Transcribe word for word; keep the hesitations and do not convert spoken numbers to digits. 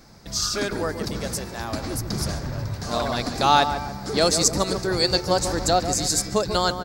It should work if he gets it now at this percent. But oh my god. Yoshi's coming through in the clutch for Duck as he's just putting on